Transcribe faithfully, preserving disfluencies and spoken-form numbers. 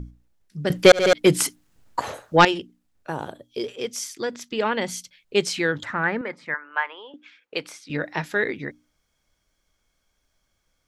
but then it's quite, uh, it's, let's be honest, it's your time, it's your money, it's your effort, your